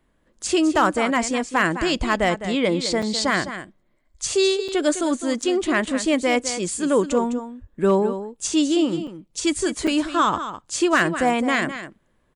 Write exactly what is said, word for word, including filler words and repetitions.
倾倒在那些反对他的敌人身上。七这个数字经常出现在启示录中，如七印、七次吹号、七晚灾难。